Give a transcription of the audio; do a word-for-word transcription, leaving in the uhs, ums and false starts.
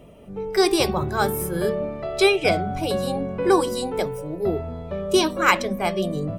各店广告词、真人配音、录音等服务，电话正在为您